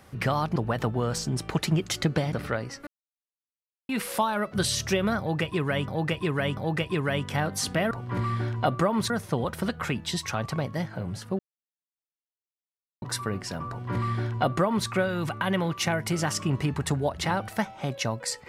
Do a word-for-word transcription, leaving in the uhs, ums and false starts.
Garden, the weather worsens, putting it to bed, the phrase. You fire up the strimmer, or get your rake, or get your rake, or get your rake out, spare. A Brahms a thought for the creatures trying to make their homes for walks, for example. A Bromsgrove Animal Charities asking people to watch out for hedgehogs.